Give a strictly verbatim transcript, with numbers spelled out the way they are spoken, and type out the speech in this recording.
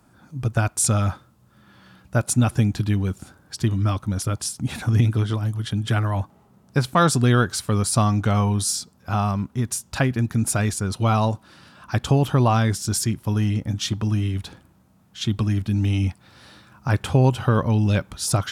but that's uh, that's nothing to do with Stephen Malkmus. That's, you know, the English language in general. As far as the lyrics for the song goes, um, it's tight and concise as well. I told her lies deceitfully, and she believed. She believed in me. I told her, oh lip, suck